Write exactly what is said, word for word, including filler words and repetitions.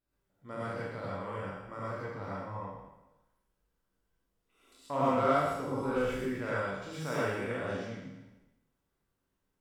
منطق تنهایم، منطق تنها. آن رفت و خودش فکر کرد چه سیاره عجیبی.